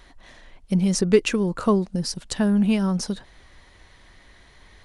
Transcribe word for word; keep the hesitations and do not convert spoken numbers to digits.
In his habitual coldness of tone he answered,